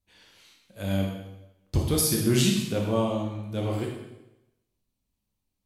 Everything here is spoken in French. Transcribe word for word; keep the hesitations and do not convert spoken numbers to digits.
Euh, pour toi, c'est logique d'avoir, d'avoir